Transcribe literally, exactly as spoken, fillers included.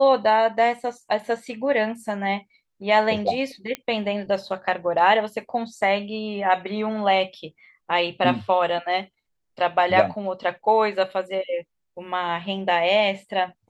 dá, dá essa, essa segurança, né? E além Exato. disso, dependendo da sua carga horária, você consegue abrir um leque aí para Sim, fora, né? Trabalhar exato. com outra coisa, fazer uma renda extra.